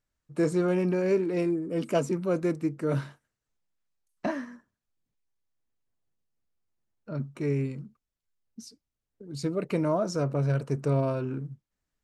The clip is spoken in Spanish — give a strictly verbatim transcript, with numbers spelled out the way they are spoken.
Te estoy poniendo el, el, el caso hipotético. Ok. Sí, sí, porque no vas a pasarte todo el-